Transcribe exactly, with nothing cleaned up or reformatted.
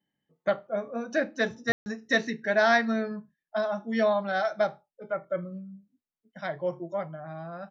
แบบเออเออเจ็ดเจ็ดเจ็ดเจ็ดสิบก็ได้มึงอ่ากูยอมแล้วแบบแต่แต่มึงหายโกรธกูก่อนนะ